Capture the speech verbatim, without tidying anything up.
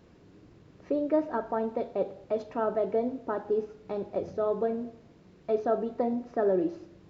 fingers are pointed at extravagant parties and exorbitant salaries